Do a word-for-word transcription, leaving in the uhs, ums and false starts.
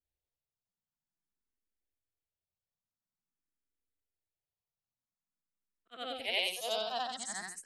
Okay, so that makes sense.